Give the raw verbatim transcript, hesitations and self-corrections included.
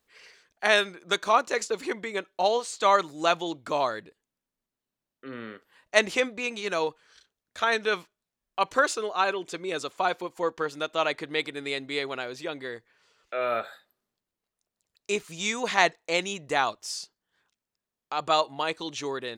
And the context of him being an all-star level guard. Mm. And him being, you know, kind of a personal idol to me as a five foot four person that thought I could make it in the N B A when I was younger. Uh. If you had any doubts about Michael Jordan